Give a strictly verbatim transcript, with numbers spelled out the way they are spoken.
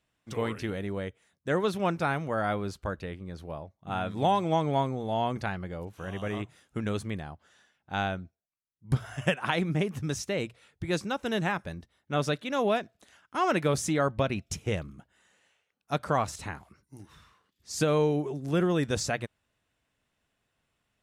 going to anyway. There was one time where I was partaking as well. Uh, mm-hmm. Long, long, long, long time ago for anybody uh-huh. who knows me now. Um, but I made the mistake because nothing had happened. And I was like, you know what? I'm going to go see our buddy Tim across town. Oof. So literally the second